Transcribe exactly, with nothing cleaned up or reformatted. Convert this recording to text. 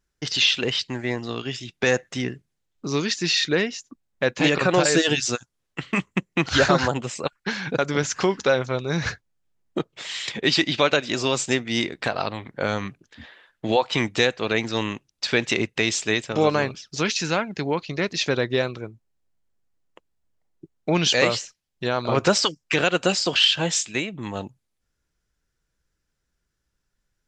richtig schlechten wählen, so richtig Bad Deal. So richtig schlecht. Ja, Attack on kann auch Titan. Serie sein. Ja, Mann, das. Ah, du wärst guckt einfach, ne? Ich, ich wollte eigentlich sowas nehmen wie, keine Ahnung, ähm, Walking Dead oder irgend so ein eighty-eight Days Later Boah, oder nein. sowas. Soll ich dir sagen, The Walking Dead, ich wäre da gern drin. Ohne Echt? Spaß. Ja, Aber Mann. das ist doch, gerade das ist doch scheiß Leben, Mann.